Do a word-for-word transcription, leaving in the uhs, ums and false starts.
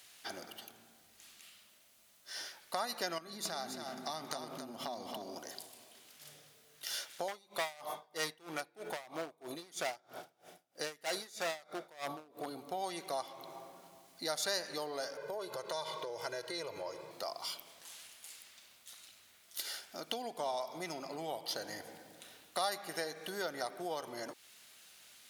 hän löytää. Kaiken on isäni antanut minun haltuuni. Poikaa ei tunne kukaan muu kuin isä, eikä isää kukaan muu kuin poika, ja se, jolle poika tahtoo hänet ilmoittaa. Tulkaa minun luokseni, kaikki te työn ja kuormien